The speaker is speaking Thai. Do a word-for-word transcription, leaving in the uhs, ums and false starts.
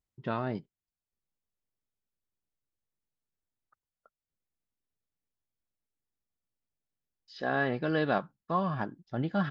จอยใช่ก็เลยแบบก็หัดตอนนี้ก็